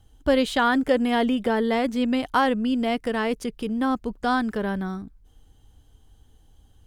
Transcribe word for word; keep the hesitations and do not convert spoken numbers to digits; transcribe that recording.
परेशान करने आह्‌ली गल्ल ऐ जे में हर म्हीनै कराए च किन्ना भुगतान करा ना आं।